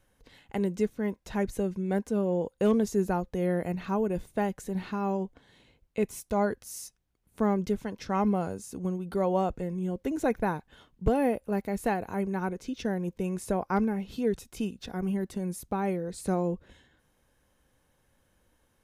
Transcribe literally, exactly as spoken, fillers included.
and the different types of mental illnesses out there and how it affects and how it starts from different traumas when we grow up and, you know, things like that. But like I said, I'm not a teacher or anything, so I'm not here to teach. I'm here to inspire. So